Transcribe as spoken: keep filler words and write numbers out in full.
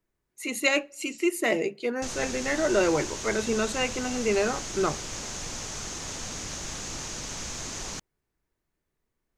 Si sé, si sí sé de quién es el dinero, lo devuelvo. Pero si no sé de quién es el dinero, no.